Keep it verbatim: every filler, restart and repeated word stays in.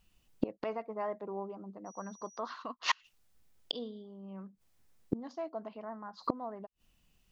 que pese a que sea de Perú, obviamente no conozco todo. Y no sé, contagiarme más como de la